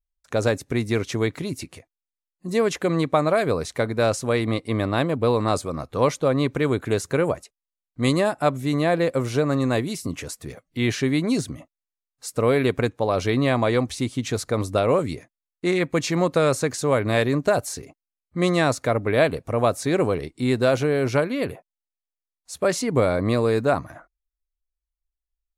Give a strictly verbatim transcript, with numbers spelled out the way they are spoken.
сказать придирчивой критики. Девочкам не понравилось, когда своими именами было названо то, что они привыкли скрывать. Меня обвиняли в женоненавистничестве и шовинизме, строили предположения о моем психическом здоровье и почему-то сексуальной ориентации. Меня оскорбляли, провоцировали и даже жалели. Спасибо, милые дамы.